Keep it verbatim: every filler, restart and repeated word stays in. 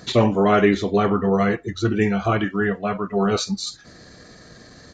stone varieties of labradorite exhibiting a high degree of labrador essence.